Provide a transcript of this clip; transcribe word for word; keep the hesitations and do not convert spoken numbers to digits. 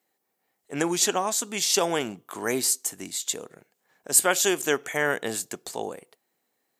And then we should also be showing grace to these children, especially if their parent is deployed.